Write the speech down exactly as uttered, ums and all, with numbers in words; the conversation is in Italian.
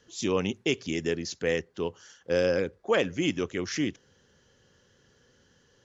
e chiede rispetto. Eh, quel video che è uscito